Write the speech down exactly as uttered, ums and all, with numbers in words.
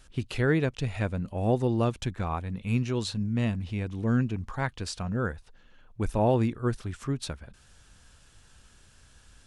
He carried up to heaven all the love to God and angels and men he had learned and practiced on earth, with all the earthly fruits of it.